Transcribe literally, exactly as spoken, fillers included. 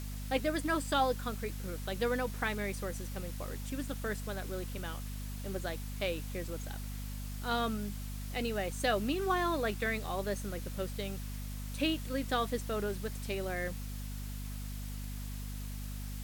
Like, there was no solid concrete proof. Like, there were no primary sources coming forward. She was the first one that really came out and was like, hey, here's what's up. Um, anyway, so, meanwhile, like, during all this and, like, the posting, Tate deletes all of his photos with Taylor.